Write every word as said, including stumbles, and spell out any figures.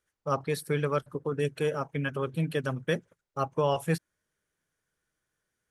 तो आपके इस फील्ड वर्क को देख के, आपकी नेटवर्किंग के दम पे आपको ऑफिस